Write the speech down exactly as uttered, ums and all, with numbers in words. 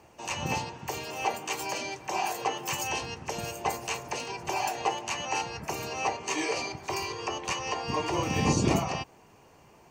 Yeah, I'm going inside.